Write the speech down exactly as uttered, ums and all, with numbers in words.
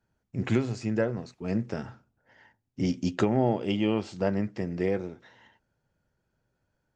incluso sin darnos cuenta. Y, y cómo ellos dan a entender